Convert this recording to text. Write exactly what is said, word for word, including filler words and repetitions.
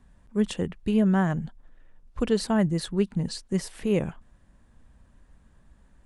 Richard, be a man. Put aside this weakness, this fear.